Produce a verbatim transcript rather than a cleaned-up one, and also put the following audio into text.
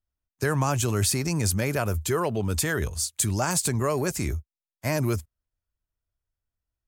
Their modular seating is made out of durable materials to last and grow with you. And with